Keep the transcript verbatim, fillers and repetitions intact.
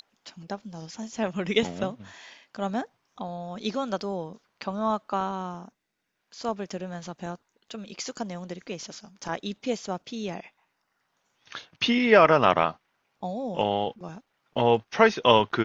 정답은 나도 사실 잘 모르겠어. 어, 그러면 어 이건 나도 경영학과 수업을 들으면서 배웠 좀 익숙한 내용들이 꽤 있었어. 자, 이피에스와 피이알. 피이알은 알아. 어, 어, 뭐야? 어, 프라이스, 어, 그,